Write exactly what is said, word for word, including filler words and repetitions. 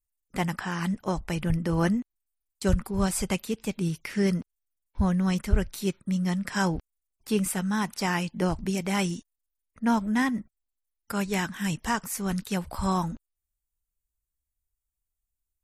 ธนาคารออกไปดนๆจนกว่าเศรษฐกิจจะดีขึ้นหัวหน่วยธุรกิจมีเงินเข้าจึงสามารถจ่ายดอกเบี้ยได้นอกนั้นก็อยากให้ภาคส่วนเกี่ยวข้อง